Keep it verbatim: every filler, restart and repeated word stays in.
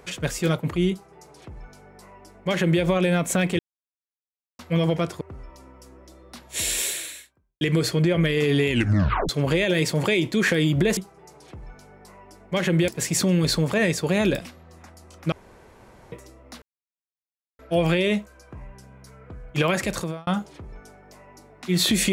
Merci, on a compris. Moi, j'aime bien voir les nains de cinq et on n'en voit pas trop. Les mots sont durs, mais les, les mots sont réels, hein, ils sont vrais, ils touchent, ils blessent. Moi, j'aime bien parce qu'ils sont, ils sont vrais, ils sont réels. Non. En vrai, il en reste quatre-vingts. Il suffit.